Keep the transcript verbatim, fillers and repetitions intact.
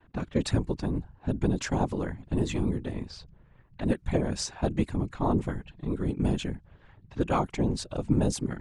Doctor Templeton had been a traveler in his younger days, and at Paris had become a convert in great measure to the doctrines of Mesmer